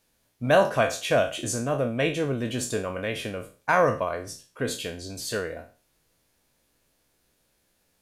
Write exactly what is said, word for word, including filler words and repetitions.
Melkite Church is another major religious denomination of Arabized Christians in Syria.